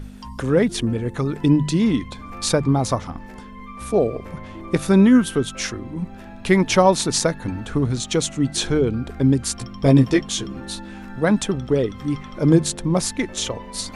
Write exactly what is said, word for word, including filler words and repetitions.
"Great miracle indeed," said Mazarin. "For, if the news was true, King Charles the Second, who has just returned amidst benedictions, went away amidst musket shots